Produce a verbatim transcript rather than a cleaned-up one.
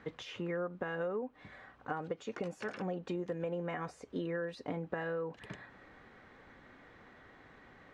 the cheer bow, um, but you can certainly do the Minnie Mouse ears and bow